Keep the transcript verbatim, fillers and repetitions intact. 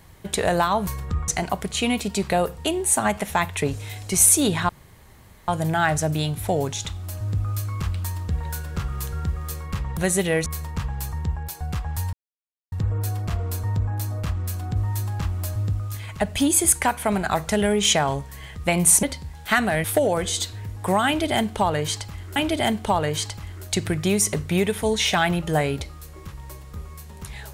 to allow an opportunity to go inside the factory to see how the knives are being forged. Visitors A piece is cut from an artillery shell, then smit, hammered, forged, grinded and polished, grinded and polished to produce a beautiful shiny blade.